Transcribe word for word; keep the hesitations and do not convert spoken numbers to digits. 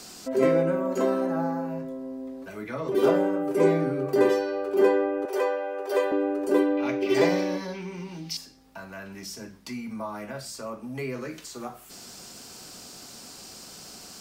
You know that I, there we go, love you. I can't. And then it's a D minor, so nearly, so that